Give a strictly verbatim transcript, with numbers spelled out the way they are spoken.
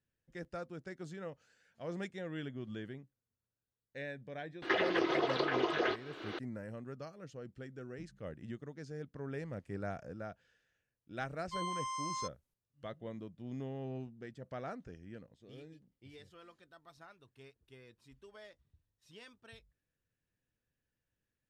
¿Qué estatus está? Because, you know, I was making a really good living. And, but I just felt like I didn't pay the freaking nine hundred dollars, so I played the race card. Y yo creo que ese es el problema, que la, la, la raza es una excusa para cuando tú no echas para adelante, you know. So, y, y eso es lo que está pasando, que, que si tú ves siempre